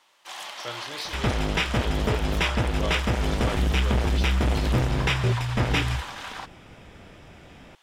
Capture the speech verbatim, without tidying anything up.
Transmission is defined by